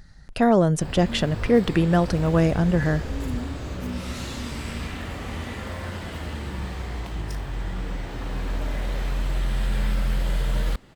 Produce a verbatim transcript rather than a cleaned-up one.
Carolyn's objection appeared to be melting away under her.